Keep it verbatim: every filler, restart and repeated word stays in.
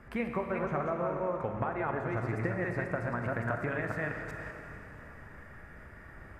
Aquí en COPE hemos hablado con varios asistentes a estas manifestaciones.